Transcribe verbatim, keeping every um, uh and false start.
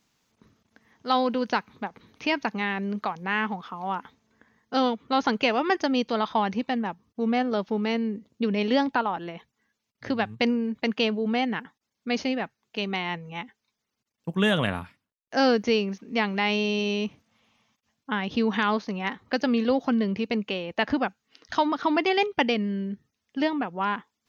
เราดูจากแบบเทียบจากงานก่อนหน้าของเขาอ่ะเออเราสังเกตว่ามันจะมีตัวละครที่เป็นแบบ woman love woman อยู่ในเรื่องตลอดเลยคือแบบเป็นเป็นเกย์ woman อ่ะไม่ใช่แบบเกย์แมนอย่างเงี้ยทุกเรื่องเลยเหรอเออจริงอย่างในอ่า Hill House อย่างเงี้ยก็จะมีลูกคนหนึ่งที่เป็นเกย์แต่คือแบบเขาเขาไม่ได้เล่นประเด็นเรื่องแบบว่า